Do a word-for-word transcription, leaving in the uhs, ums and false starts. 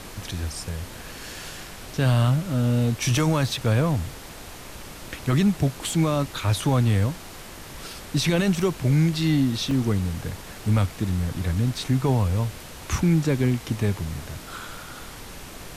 들으셨어요. 자, 어, 주정화 씨가요. 여긴 복숭아 가수원이에요. 이 시간엔 주로 봉지 씌우고 있는데 음악 들으며 일하면 즐거워요. 풍작을 기대해봅니다.